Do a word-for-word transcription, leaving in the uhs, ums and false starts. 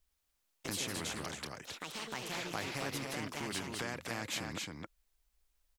And she was right. I hadn't concluded that action